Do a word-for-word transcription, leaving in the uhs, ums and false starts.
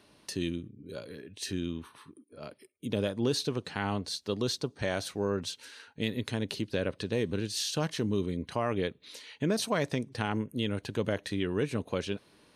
to uh, to uh, you know, that list of accounts, the list of passwords, and, and kind of keep that up to date. But it's such a moving target, and that's why I think, Tom, you know, to go back to your original question,